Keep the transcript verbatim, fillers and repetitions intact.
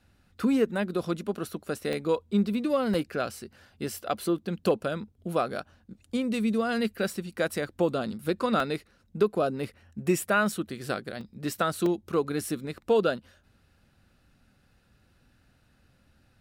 Tu jednak dochodzi po prostu kwestia jego indywidualnej klasy. Jest absolutnym topem, uwaga, w indywidualnych klasyfikacjach podań wykonanych, dokładnych dystansu tych zagrań, dystansu progresywnych podań.